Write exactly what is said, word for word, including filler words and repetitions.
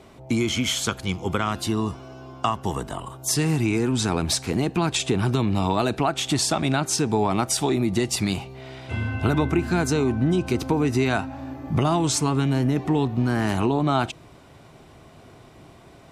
Ježiš sa k ním obrátil a povedal: Céry jeruzalemské, neplačte nado mnou, ale plačte sami nad sebou a nad svojimi deťmi. Lebo prichádzajú dni, keď povedia: blahoslavené neplodné loná